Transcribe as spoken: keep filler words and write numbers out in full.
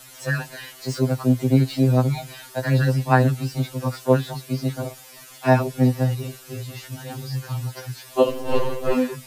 Jsou takový ty větší hlavně, a každá z jednu písničku, pak společnou s písničkou. A já úplně tehdy, ježišmarja, muzikál na trč.